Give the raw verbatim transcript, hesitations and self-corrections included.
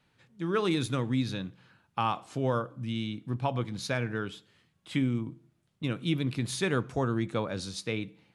There really is no reason uh, for the Republican senators to, you know, even consider Puerto Rico as a state